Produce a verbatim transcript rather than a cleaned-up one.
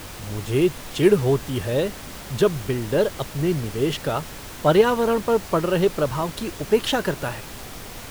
मुझे चिढ़ होती है जब बिल्डर अपने निवेश का पर्यावरण पर पड़ रहे प्रभाव की उपेक्षा करता है।